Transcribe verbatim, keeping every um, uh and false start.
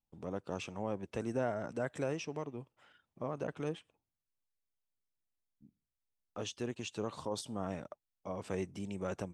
خد بالك عشان هو بالتالي ده ده اكل عيشه برضه. اه ده اكل عيش. اشترك اشتراك خاص معاه. اه فيديني بقى